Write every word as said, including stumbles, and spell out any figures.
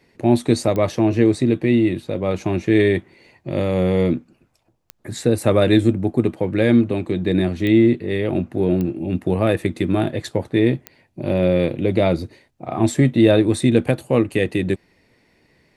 Je pense que ça va changer aussi le pays. Ça va changer, euh, ça, ça va résoudre beaucoup de problèmes donc d'énergie et on, pour- on, on pourra effectivement exporter euh, le gaz. Ensuite, il y a aussi le pétrole qui a été